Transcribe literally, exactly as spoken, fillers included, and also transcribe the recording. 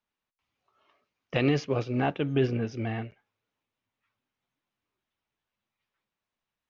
Dennis was not a businessman.